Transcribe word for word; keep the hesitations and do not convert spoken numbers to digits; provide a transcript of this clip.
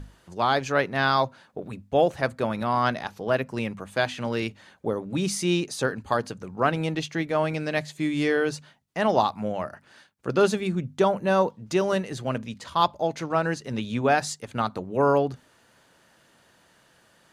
lives right now, what we both have going on athletically and professionally, where we see certain parts of the running industry going in the next few years, and a lot more. For those of you who don't know, Dylan is one of the top ultra runners in the U S, if not the world.